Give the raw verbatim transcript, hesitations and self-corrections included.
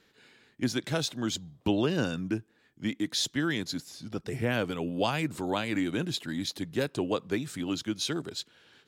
is that customers blend the experiences that they have in a wide variety of industries to get to what they feel is good service.